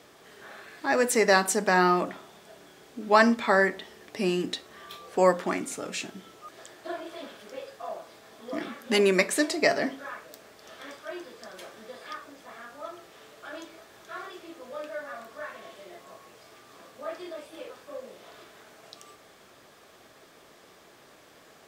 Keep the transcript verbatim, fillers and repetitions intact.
I would say that's about one part paint, four points lotion. Yeah. Then you mix it together.